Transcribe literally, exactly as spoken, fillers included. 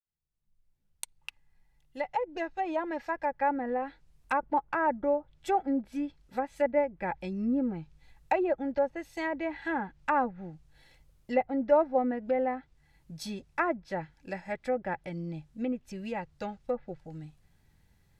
Le egbe ƒe yamefakaka me la, akpɔ aɖo tso ŋdi va se ɖe ga enyi me eye ŋdɔ sesẽ aɖe hã aŋu. Le ŋdɔ ŋua megbe la, dzi adza le hetrɔ ga ene miniti wuiatɔ̃ ƒe ƒoƒo me.